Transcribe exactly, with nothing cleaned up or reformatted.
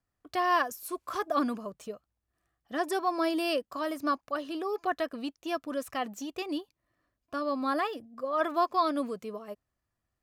एउटा सुखद अनुभव थियो र जब मैले कलेजमा पहिलोपटक वित्तीय पुरस्कार जितेँ नि तब मलाई गर्वको अनुभूति भयो।